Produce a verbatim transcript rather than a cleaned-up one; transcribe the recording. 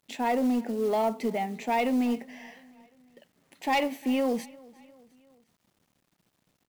Try to make love to them. Try to make, try to feel